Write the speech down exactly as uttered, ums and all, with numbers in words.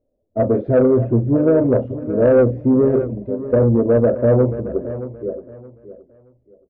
A pesar de sus dudas, la sociedad decide intentar llevar a cabo su proposición.